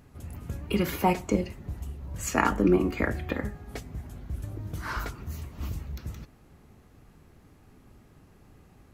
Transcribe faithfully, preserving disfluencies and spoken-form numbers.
it affected Sal, the main character.